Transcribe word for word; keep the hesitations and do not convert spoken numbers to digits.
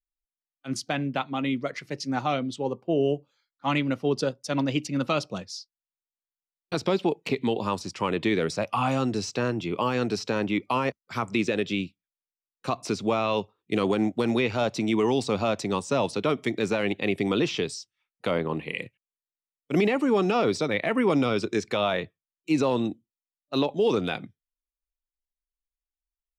and spend that money retrofitting their homes while the poor can't even afford to turn on the heating in the first place. I suppose what Kit Malthouse is trying to do there is say, I understand you. I understand you. I have these energy cuts as well. You know, when, when we're hurting you, we're also hurting ourselves. So don't think there's any, anything malicious going on here. But I mean, everyone knows, don't they? Everyone knows that this guy is on a lot more than them.